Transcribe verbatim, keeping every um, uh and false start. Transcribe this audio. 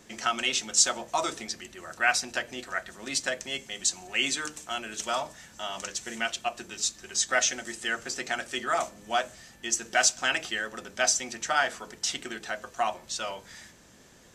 in combination with several other things that we do, our Graston technique, our active release technique, maybe some laser on it as well, uh, but it's pretty much up to the, the discretion of your therapist to kind of figure out what is the best plan of care, what are the best things to try for a particular type of problem. So